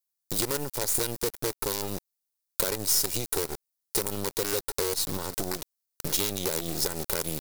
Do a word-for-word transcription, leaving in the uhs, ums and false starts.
یِمن فصلن پٮ۪ٹھ پیٚو کٲم کَرٕنۍ صحیح کٔر تِمن مُتعلق ٲس محدوٗد جٲنیٲیی زانکٲری